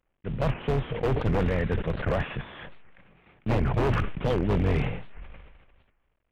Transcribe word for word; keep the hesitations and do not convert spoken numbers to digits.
De barstels ook te leiden tot krasjes. Mijn hoofd vol mee.